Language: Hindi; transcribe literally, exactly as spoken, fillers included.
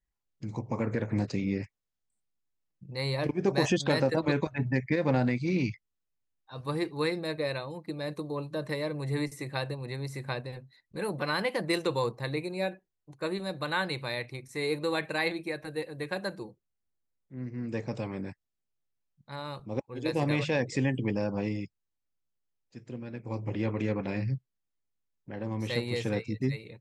इनको पकड़ के रखना चाहिए। नहीं तू यार, भी तो मैं कोशिश मैं करता था तेरे को, मेरे को देख देख के बनाने की। अब वही वही मैं कह रहा हूँ कि मैं तो बोलता था यार मुझे भी सिखा दे, मुझे भी सिखा दे। मेरे को बनाने का दिल तो बहुत था, लेकिन यार कभी मैं बना नहीं पाया ठीक से। एक दो बार ट्राई भी किया था, दे, देखा था तू। हम्म हम्म, देखा था मैंने। हाँ, मगर मुझे उल्टा तो सीधा हमेशा बना दिया। एक्सीलेंट मिला है भाई। चित्र मैंने बहुत बढ़िया बढ़िया बनाए हैं। मैडम हमेशा सही है, खुश सही रहती है, थी। सही है।